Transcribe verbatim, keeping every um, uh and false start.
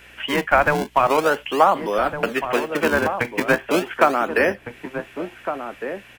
Fiecare o parolă slabă pe dispozitivele respective sunt scanate